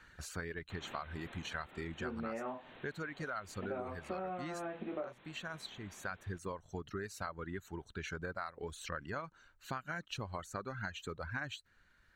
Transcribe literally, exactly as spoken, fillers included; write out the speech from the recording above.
از سایر کشورهای پیشرفته جهان است، به طوری که در سال دو هزار و بیست از بیش از ششصد هزار خودروی سواری فروخته شده در استرالیا فقط چهارصد و هشتاد و هشت